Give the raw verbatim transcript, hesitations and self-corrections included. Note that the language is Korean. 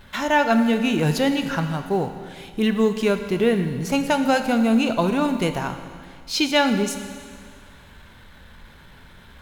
하락 압력이 여전히 강하고 일부 기업들은 생산과 경영이 어려운 데다 시장 리스크